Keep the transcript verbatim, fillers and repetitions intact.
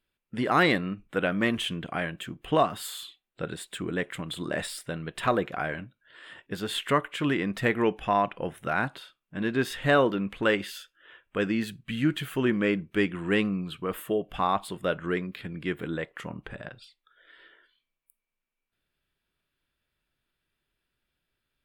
The iron that I mentioned, iron two plus, that is two electrons less than metallic iron, is a structurally integral part of that, and it is held in place by these beautifully made big rings where four parts of that ring can give electron pairs.